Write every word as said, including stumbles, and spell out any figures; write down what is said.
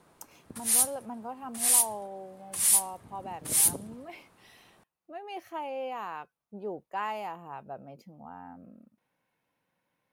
มันก็ ล มันก็ทำให้เรา พอ พอแบบเนี้ย ไม่ ไม่มีใครอยากอยู่ใกล้อะค่ะ แบบหมายถึงว่า